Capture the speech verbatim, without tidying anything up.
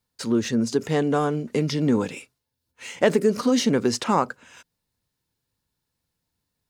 Solutions depend on ingenuity. At the conclusion of his talk,